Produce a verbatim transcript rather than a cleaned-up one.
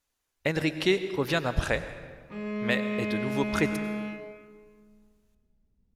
Enrique revient d'un prêt, mais est de nouveau prêté.